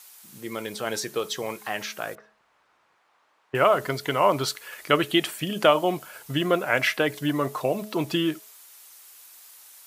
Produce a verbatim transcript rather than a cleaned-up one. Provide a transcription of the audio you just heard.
wie man in so eine Situation einsteigt. Ja, ganz genau. Und das, glaube ich, geht viel darum, wie man einsteigt, wie man kommt. Und die